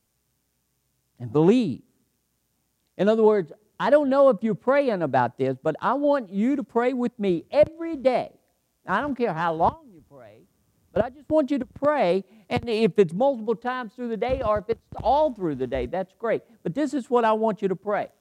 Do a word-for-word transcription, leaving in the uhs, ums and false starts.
and believe. In other words, I don't know if you're praying about this, but I want you to pray with me every day. I don't care how long you pray, but I just want you to pray, and if it's multiple times through the day or if it's all through the day, that's great. But this is what I want you to pray.